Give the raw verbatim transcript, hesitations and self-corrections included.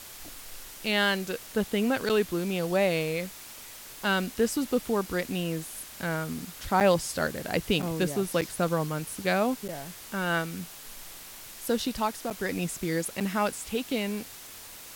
And the thing that really blew me away, um, this was before Britney's um, trial started, I think. Oh, this yes. was like several months ago. Yeah. Um, so she talks about Britney Spears and how it's taken